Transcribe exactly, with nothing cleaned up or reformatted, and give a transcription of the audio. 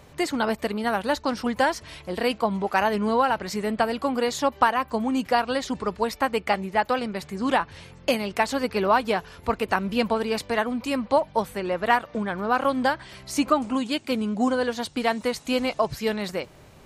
Una vez terminadas las consultas, el rey convocará de nuevo a la presidenta del Congreso para comunicarle su propuesta de candidato a la investidura, en el caso de que lo haya, porque también podría esperar un tiempo o celebrar una nueva ronda si concluye que ninguno de los aspirantes tiene opciones de.